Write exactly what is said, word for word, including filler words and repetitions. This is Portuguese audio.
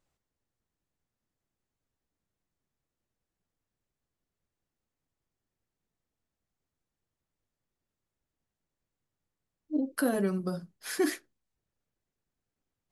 Oh, caramba.